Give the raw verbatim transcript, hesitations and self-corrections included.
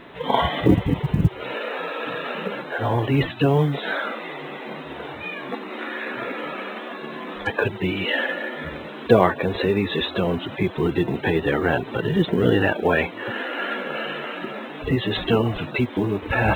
And all these stones, I could be dark and say these are stones of people who didn't pay their rent, but it isn't really that way. These are stones of people who have passed